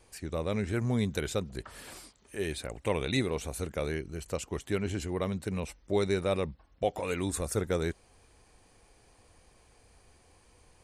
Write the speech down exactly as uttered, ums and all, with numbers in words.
ciudadanos, y es muy interesante. Es autor de libros acerca de, de estas cuestiones y seguramente nos puede dar un poco de luz acerca de